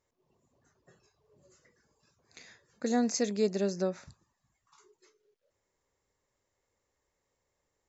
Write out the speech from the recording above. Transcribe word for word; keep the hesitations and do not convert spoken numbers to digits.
клен сергей дроздов